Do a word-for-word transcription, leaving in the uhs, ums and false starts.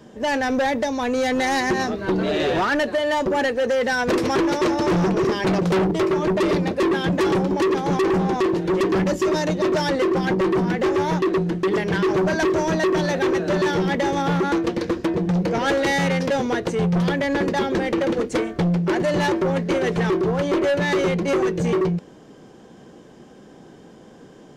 இதான் பேட்ட மணி என்ன வானத்துல பறக்குதுடா விமானம் நாட்ட போட்டு நோட்டை எனக்கு தாண்டா மனம் கடைசி வரைக்கும் காலி பாட்டு பாடவா இல்ல நான் உங்களை போல தலகணத்துல ஆடவா கால ரெண்டும் மச்சி பாடணுண்டா மெட்டு பூச்சி அதுல போட்டி வச்சா போயிடுவேன் எட்டி வச்சு